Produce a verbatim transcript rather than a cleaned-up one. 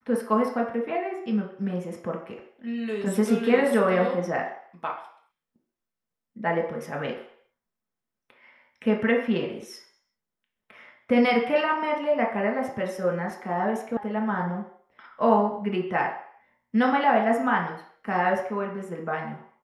Tú escoges cuál prefieres y me, me dices por qué. Entonces, si Listo, quieres, yo voy a listo. empezar. Va. Dale, pues, a ver. ¿Qué prefieres? ¿Tener que lamerle la cara a las personas cada vez que bate la mano? O gritar, no me lavé las manos cada vez que vuelves del baño.